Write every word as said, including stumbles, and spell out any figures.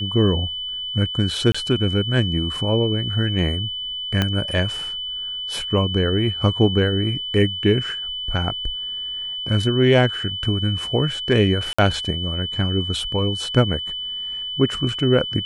girl that consisted of a menu following her name: Anna F., strawberry, huckleberry, egg dish, pap, as a reaction to an enforced day of fasting on account of a spoiled stomach, which was directly